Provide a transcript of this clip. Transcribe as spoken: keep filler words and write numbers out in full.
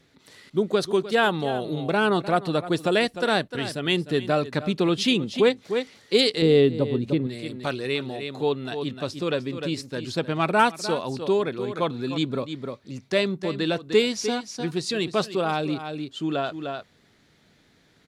Dunque ascoltiamo un brano tratto da questa lettera, precisamente dal capitolo cinque, e eh, dopodiché ne parleremo con il pastore avventista Giuseppe Marrazzo, autore, lo ricordo, del libro Il tempo dell'attesa, riflessioni pastorali sulla